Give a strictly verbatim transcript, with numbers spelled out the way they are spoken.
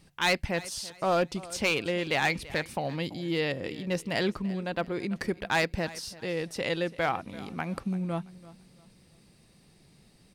iPads og digitale læringsplatforme i, øh, i næsten alle kommuner. Der blev indkøbt iPads øh, til alle børn i mange kommuner.